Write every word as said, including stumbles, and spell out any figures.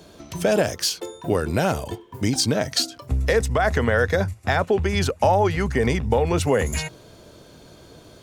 FedEx, where now meets next. It's back, America. Applebee's all-you-can-eat boneless wings.